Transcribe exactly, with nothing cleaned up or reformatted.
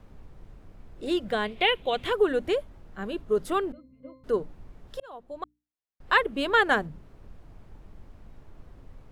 এই গানটার কথাগুলোতে আমি প্রচণ্ড বিরক্ত। কি অপমান আর বেমানান!